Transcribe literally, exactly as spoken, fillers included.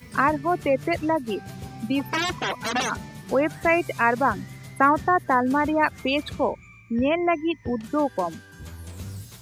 ᱟᱨᱦᱚᱸ ᱛᱮᱛᱮᱫ ᱞᱟᱹᱜᱤᱫ ᱫᱤᱥᱣᱟᱹ ᱠᱚ ᱟᱢᱟᱜ ᱳᱭᱮᱵᱽᱥᱟᱭᱤᱴ ᱟᱨᱵᱟᱝ ᱥᱟᱶᱛᱟ ᱛᱟᱞᱢᱟ ᱨᱮᱭᱟᱜ ᱯᱮᱡᱽ ᱠᱚ ᱧᱮᱞ ᱞᱟᱹᱜᱤᱫ ᱩᱫᱽᱜᱟᱹᱣ ᱠᱚᱢ ᱾